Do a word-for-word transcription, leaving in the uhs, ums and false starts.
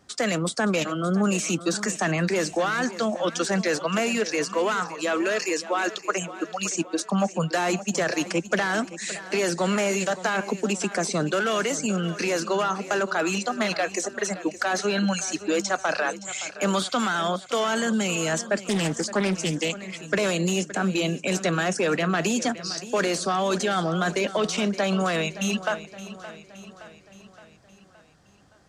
tenemos también unos municipios que están en riesgo alto, otros en riesgo medio y riesgo bajo. Y hablo de riesgo alto, por ejemplo, municipios como Junday, Villarrica y Prado, riesgo medio Atarco, Purificación, Dolores, y un riesgo bajo Palo Cabildo, Melgar, que se presentó un caso, y el municipio de Chaparral. Hemos tomado todas las medidas pertinentes con el fin de prevenir también el tema de fiebre amarilla. Por eso a hoy llevamos más de ochenta y nueve mil vacunas.